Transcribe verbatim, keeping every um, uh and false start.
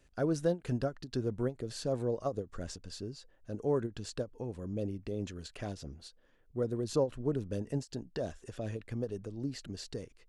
I was then conducted to the brink of several other precipices and ordered to step over many dangerous chasms, where the result would have been instant death if I had committed the least mistake.